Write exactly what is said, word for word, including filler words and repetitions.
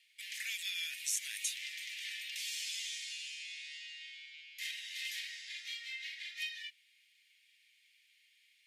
Право знать.